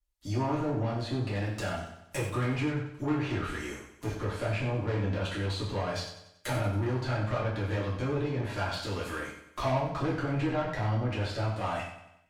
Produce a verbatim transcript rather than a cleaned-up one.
You're the ones who get it done. At Grainger, we're here for you with professional-grade industrial supplies. Count on real-time product availability and fast delivery. Call, click Grainger dot com, or just stop by.